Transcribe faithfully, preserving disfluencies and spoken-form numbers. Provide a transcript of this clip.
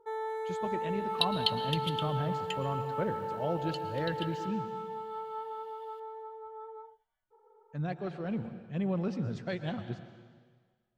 Just look at any of the comments on anything Tom Hanks has put on Twitter. It's all just there to be seen. And that goes for anyone. Anyone listening to this right now. Just